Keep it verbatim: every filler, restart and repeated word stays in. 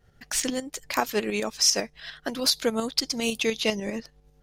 Excellent cavalry officer, and was promoted major general.